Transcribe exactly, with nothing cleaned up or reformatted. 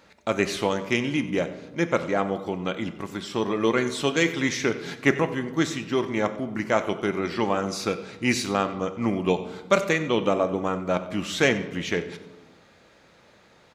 Adesso anche in Libia ne parliamo con il professor Lorenzo Deklich, che proprio in questi giorni ha pubblicato per Jovans Islam nudo, partendo dalla domanda più semplice: